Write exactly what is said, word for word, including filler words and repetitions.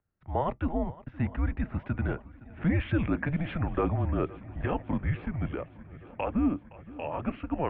Smart home security സിസ്റ്റത്തിന് facial recognition ഉണ്ടാകുമെന്ന് ഞാൻ പ്രതീക്ഷിച്ചിരുന്നില്ല. അത് ആകർഷകമാണ്.